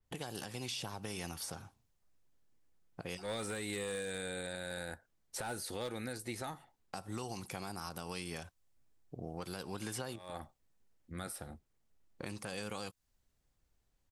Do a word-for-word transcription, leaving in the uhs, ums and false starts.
ارجع للاغاني الشعبيه نفسها. هي اللي هو زي آه، سعد الصغير والناس دي، صح؟ قبلهم كمان عدويه، واللي, واللي زي. اه، مثلا. انت ايه رايك؟